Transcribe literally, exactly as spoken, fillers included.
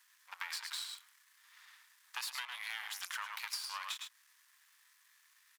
The basics. This menu here is the drum kit selection.